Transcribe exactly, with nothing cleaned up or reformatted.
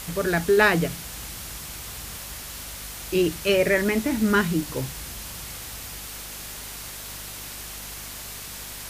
por la playa. Y eh, realmente es mágico.